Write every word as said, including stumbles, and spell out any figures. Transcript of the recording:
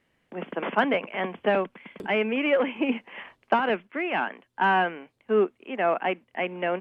with some funding. And so I immediately thought of Breon, um, who, you know, I, I'd known